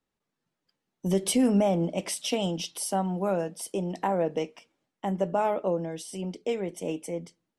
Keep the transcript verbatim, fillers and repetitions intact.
The two men exchanged some words in Arabic, and the bar owner seemed irritated.